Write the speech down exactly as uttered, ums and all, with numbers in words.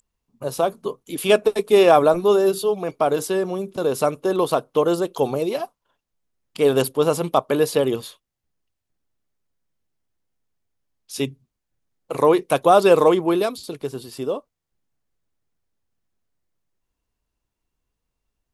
Exacto. Y fíjate que hablando de eso, me parece muy interesante los actores de comedia que después hacen papeles serios. Sí, Robbie- ¿te acuerdas de Robbie Williams, el que se suicidó?